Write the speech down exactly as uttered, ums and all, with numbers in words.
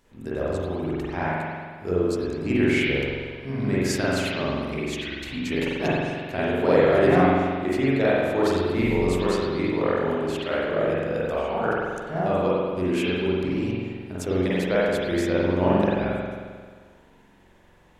The Devils going to attack those in leadership makes sense from a strategic kind of way, right? Yeah. If, you, if you've got forces of evil, those forces of evil are going to strike right at the, at the heart yeah. of what leadership would be. And so we can expect, as Priest said, we're going to have